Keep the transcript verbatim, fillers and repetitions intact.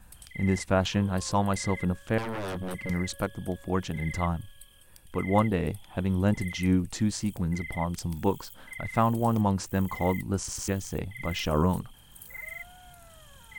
In this fashion, I saw myself in a fair way of making a respectable fortune in time. But one day, having lent a Jew two sequins upon some books, I found one amongst them called Le Siège by Charon.